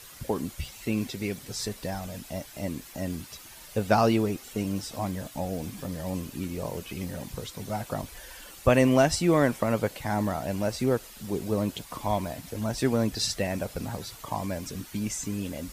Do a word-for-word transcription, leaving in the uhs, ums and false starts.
important thing to be able to sit down and, and, and evaluate things on your own, from your own ideology and your own personal background. But unless you are in front of a camera, unless you are w willing to comment, unless you're willing to stand up in the House of Commons and be seen and